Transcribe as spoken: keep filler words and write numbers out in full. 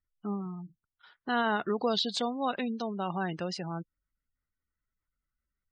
嗯，那如果是周末运动的话，你都喜欢